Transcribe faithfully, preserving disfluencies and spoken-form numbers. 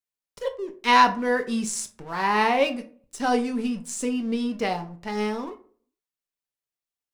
Didn't Abner E. Spragg tell you he'd seen me downtown?